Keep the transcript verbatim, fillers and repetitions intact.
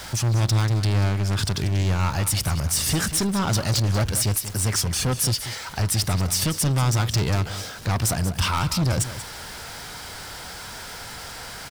vor ein paar Tagen, der gesagt hat, irgendwie, ja, als ich damals vierzehn war, also Anthony Rapp ist jetzt sechsundvierzig, als ich damals vierzehn war, sagte er, gab es eine Party, da ist